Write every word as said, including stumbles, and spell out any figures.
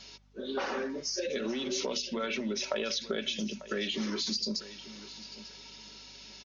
A reinforced version with higher scratch and abrasion resistance.